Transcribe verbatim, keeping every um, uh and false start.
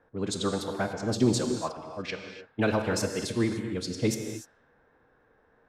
religious observance or practice unless doing so would cause undue hardship. United Healthcare has said they disagree with the E E O C's case.